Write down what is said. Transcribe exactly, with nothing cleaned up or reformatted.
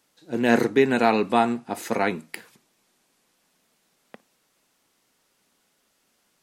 yn erbyn yr Alban a Ffrainc.